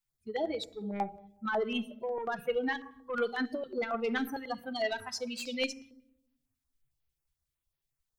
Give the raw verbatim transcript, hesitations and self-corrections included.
ciudades como Madrid o Barcelona. Por lo tanto, la ordenanza de la zona de bajas emisiones